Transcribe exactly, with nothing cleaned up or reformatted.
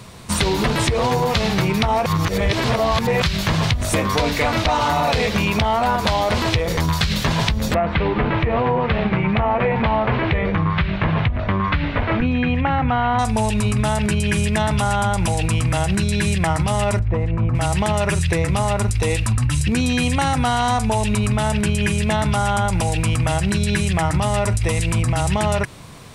Soluzione di mare metropole, se vuoi campare di mala morte. La soluzione di mare morte. Mi mamamo, mi ma mi mamamo, mi ma mi ma morte, mi ma morte, morte. Mi mamamo, mi ma mi mamamo, mi ma mi ma morte, mi ma morte.